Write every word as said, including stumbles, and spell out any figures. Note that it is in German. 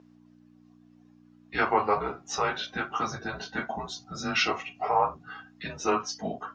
Er war lange Zeit der Präsident der Kunstgesellschaft Pan in Salzburg.